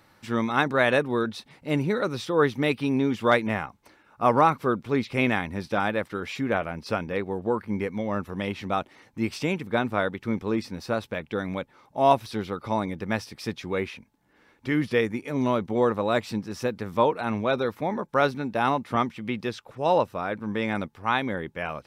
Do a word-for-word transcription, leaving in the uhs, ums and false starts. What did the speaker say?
I'm Brad Edwards, and here are the stories making news right now. A Rockford police canine has died after a shootout on Sunday. We're working to get more information about the exchange of gunfire between police and a suspect during what officers are calling a domestic situation. Tuesday, the Illinois Board of Elections is set to vote on whether former President Donald Trump should be disqualified from being on the primary ballot.